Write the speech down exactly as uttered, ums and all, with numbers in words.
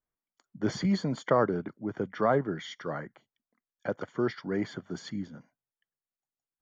The season started with a drivers' strike at the first race of the season.